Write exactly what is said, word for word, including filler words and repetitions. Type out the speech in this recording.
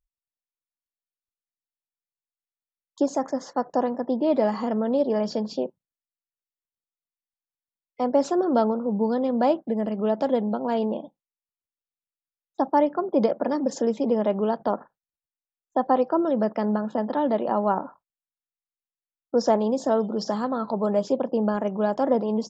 Key success factor yang ketiga adalah harmony relationship. M-Pesa membangun hubungan yang baik dengan regulator dan bank lainnya. Safaricom tidak pernah berselisih dengan regulator. Safaricom melibatkan bank sentral dari awal. Perusahaan ini selalu berusaha mengakomodasi pertimbangan regulator dan industri.